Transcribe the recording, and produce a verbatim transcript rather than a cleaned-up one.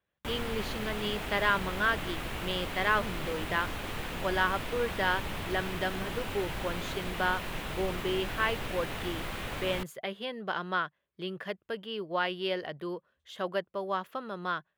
ꯏꯪ ꯂꯤꯁꯤꯡ ꯑꯅꯤ ꯇꯔꯥꯃꯉꯥꯒꯤ ꯃꯦ ꯇꯔꯥꯍꯨꯝꯗꯣꯢꯗ ꯀꯣꯂꯍꯥꯄꯨꯔꯗ ꯂꯝꯗꯝ ꯑꯗꯨꯕꯨ ꯀꯣꯟꯁꯤꯟꯕ ꯕꯣꯝꯕꯦ ꯍꯥꯏ ꯀꯣꯔꯠꯀꯤ ꯕꯦꯟꯆ ꯑꯍꯦꯟꯕ ꯑꯃ ꯂꯤꯡꯈꯠꯄꯒꯤ ꯋꯥꯌꯦꯜ ꯑꯗꯨ ꯁꯧꯒꯠꯄ ꯋꯥꯐꯝ ꯑꯃ